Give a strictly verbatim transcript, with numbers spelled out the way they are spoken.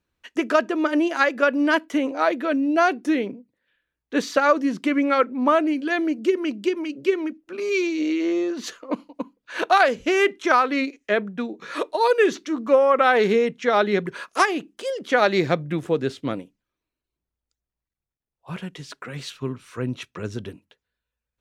They got the money, I got nothing. I got nothing. The Saudis giving out money. Let me, give me, give me, give me, please. I hate Charlie Hebdo. Honest to God, I hate Charlie Hebdo. I kill Charlie Hebdo for this money. What a disgraceful French president.